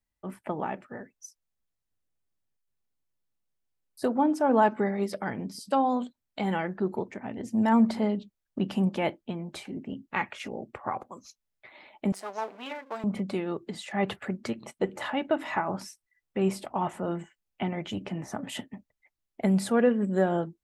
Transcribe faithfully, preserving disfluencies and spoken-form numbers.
of the libraries. So once our libraries are installed and our Google Drive is mounted, we can get into the actual problem. And so what we are going to do is try to predict the type of house based off of energy consumption. And sort of the